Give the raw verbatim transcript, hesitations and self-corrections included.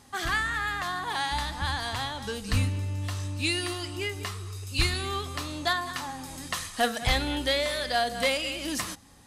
Ah, but you, you, you, you and I have ended our days